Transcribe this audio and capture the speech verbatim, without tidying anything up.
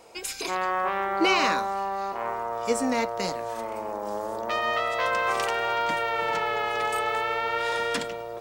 Now, isn't that better?